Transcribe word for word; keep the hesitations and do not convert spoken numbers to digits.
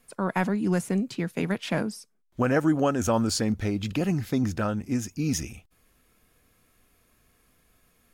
or wherever you listen to your favorite shows. When everyone is on the same page, getting things done is easy.